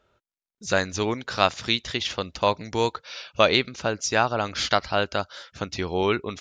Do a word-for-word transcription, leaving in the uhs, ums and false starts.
Sein Sohn Graf Friedrich von Toggenburg war ebenfalls jahrelang Statthalter von Tirol und